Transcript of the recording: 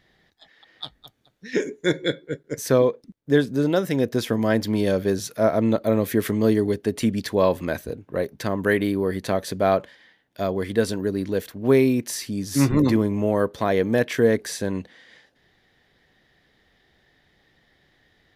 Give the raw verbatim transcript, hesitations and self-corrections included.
So there's there's another thing that this reminds me of is uh, I'm not, I don't know if you're familiar with the T B twelve method, right? Tom Brady, where he talks about uh, where he doesn't really lift weights, he's mm-hmm. doing more plyometrics and